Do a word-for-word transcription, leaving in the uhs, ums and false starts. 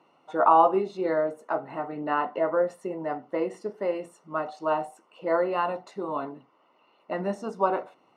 After all these years of having not ever seen them face to face, much less carry on a tune, and this is what it